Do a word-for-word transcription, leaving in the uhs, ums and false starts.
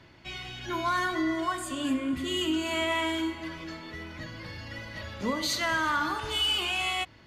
暖我心田。多少年